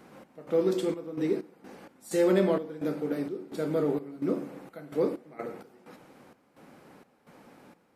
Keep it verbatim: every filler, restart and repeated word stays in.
Patrol ಚೂರ್ಣದೊಂದಿಗೆ ಸೇವನೆ ಮಾಡೋದ್ರಿಂದ ಕೂಡ ಇದು ಚರ್ಮ ರೋಗಗಳನ್ನು ಕಂಟ್ರೋಲ್ ಮಾಡುತ್ತದೆ.